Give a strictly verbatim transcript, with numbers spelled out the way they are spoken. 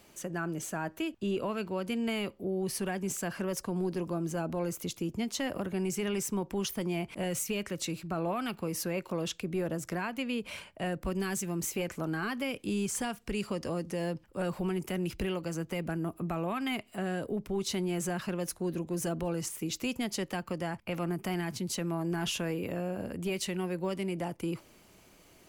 sedamnaest sati i ove godine u suradnji sa Hrvatskom udrugom za bolesti štitnjače organizirali smo puštanje svjetlećih balona koji su ekološki biorazgradivi pod nazivom Svjetlo nade i sav prihod od humanitarnih priloga za te balone upućen je za Hrvatsku udrugu za bolesti štitnjače, tako da evo na taj način ćemo našoj dječjoj nove godini dati